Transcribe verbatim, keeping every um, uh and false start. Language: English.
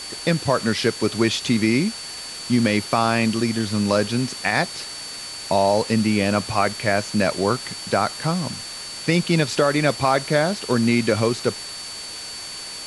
In partnership with Wish T V, you may find Leaders and Legends at all indiana podcast network dot com. Thinking of starting a podcast or need to host a